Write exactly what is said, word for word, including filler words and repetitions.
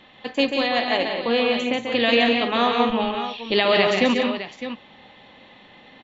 ¿Cachai? Puede, eh, puede ser que lo hayan tomado como elaboración.